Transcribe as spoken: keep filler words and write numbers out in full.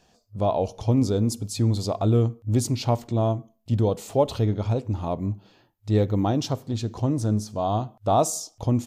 war auch Konsens, beziehungsweise alle Wissenschaftler, die dort Vorträge gehalten haben, der gemeinschaftliche Konsens war, dass